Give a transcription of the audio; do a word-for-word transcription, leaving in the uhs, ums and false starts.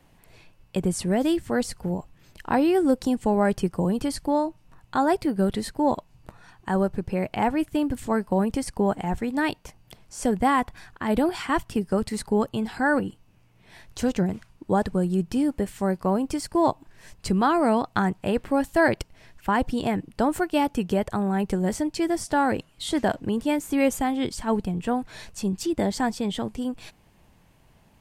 It is ready for school. Are you looking forward to going to school? I like to go to school. I will prepare everything before going to school every night, so that I don't have to go to school in a hurry. Children, what will you do before going to school? Tomorrow on April third, five p m Don't forget to get online to listen to the story. 是的，明天四月三日下午点钟，请记得上线收听。